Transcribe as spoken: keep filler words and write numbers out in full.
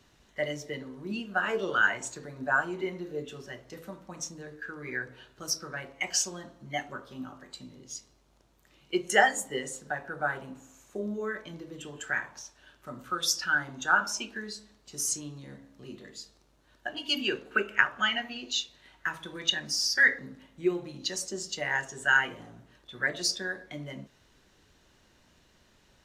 that has been revitalized to bring value to individuals at different points in their career, plus provide excellent networking opportunities. It does this by providing four individual tracks, from first-time job seekers to senior leaders. Let me give you a quick outline of each, after which I'm certain you'll be just as jazzed as I am to register and then